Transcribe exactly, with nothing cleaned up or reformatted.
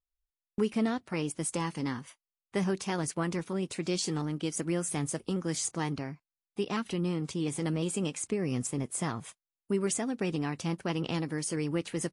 We cannot praise the staff enough. The hotel is wonderfully traditional and gives a real sense of English splendor. The afternoon tea is an amazing experience in itself. We were celebrating our tenth wedding anniversary, which was a